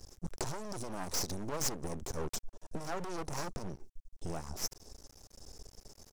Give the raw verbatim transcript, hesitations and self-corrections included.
"What kind of an accident was it, Redcoat, and how did it happen?" he asked.